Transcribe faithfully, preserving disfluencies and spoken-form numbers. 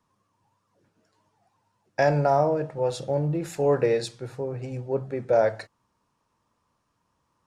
And now it was only four days before he would be back.